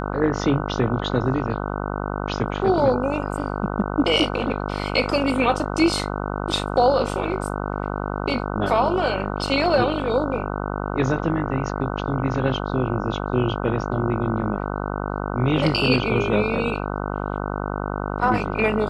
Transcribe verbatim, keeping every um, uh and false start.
Ah, sim, percebo o que estás a dizer. Percebo perfeitamente. Fogo. É, é quando diz mata, tu diz escola, Fónix. Tipo, Não, calma, chill, é eu- um jogo. exatamente é isso que eu costumo dizer às pessoas, mas as pessoas parece que não me ligam nenhuma. E, Mesmo quando eu estou a jogar de raiva. e- Diz Ai, isto. mas no